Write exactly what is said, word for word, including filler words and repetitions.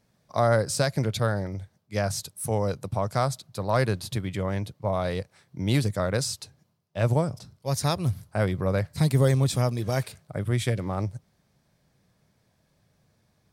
Our second return guest for the podcast, delighted to be joined by music artist Ev Wild. What's happening? How are you, brother? Thank you very much for having me back. I appreciate it, man.